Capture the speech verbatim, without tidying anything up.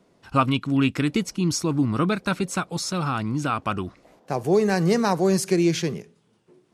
Hlavně kvůli kritickým slovům Roberta Fica o selhání Západu. Ta vojna nemá vojenské riešenie.